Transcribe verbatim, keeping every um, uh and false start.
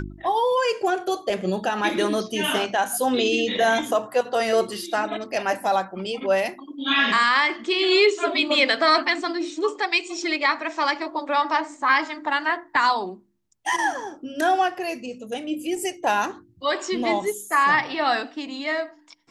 Oi, quanto tempo? Nunca mais deu notícia, hein? Tá sumida. Só porque eu tô em outro estado, não quer mais falar comigo, é? Ah, que isso, menina? Tava pensando justamente em te ligar pra falar que eu comprei uma passagem pra Natal. Não acredito. Vem me visitar. Vou te Nossa. visitar e ó, eu queria